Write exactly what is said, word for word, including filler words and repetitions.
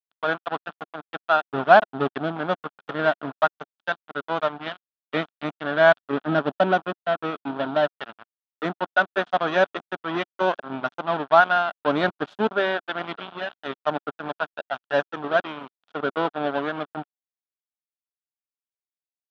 cuarenta por ciento son fiestas de hogar, lo que no es menor porque genera impacto social, sobre todo también en, en generar, en acortar la brecha de igualdad de género. Es importante desarrollar este proyecto en la zona urbana poniente sur de, de Melipilla. Eh, estamos creciendo hacia, hacia este lugar y sobre todo como gobierno